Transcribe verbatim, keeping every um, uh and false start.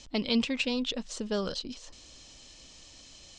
An interchange of civilities.